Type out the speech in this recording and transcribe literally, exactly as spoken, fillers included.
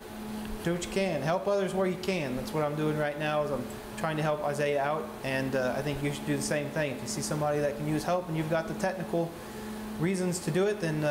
Do what you can. Help others where you can. That's what I'm doing right now, is I'm trying to help Isaiah out, and uh, I think you should do the same thing. If you see somebody that can use help and you've got the technical reasons to do it, then uh,